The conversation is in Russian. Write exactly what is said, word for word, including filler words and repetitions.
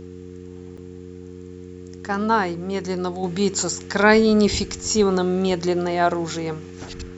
kanye медленного убийцу с крайне неэффективным медленной оружием